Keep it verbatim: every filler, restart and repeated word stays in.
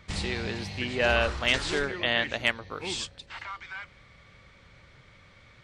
Two is the uh, Lancer and the Hammerburst.